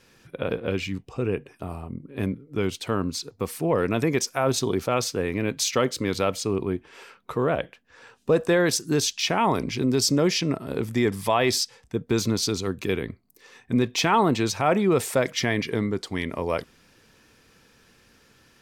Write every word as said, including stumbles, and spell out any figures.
uh, as you put it um, in those terms before. And I think it's absolutely fascinating, and it strikes me as absolutely correct. But there's this challenge and this notion of the advice that businesses are getting. And the challenge is, how do you affect change in between elections?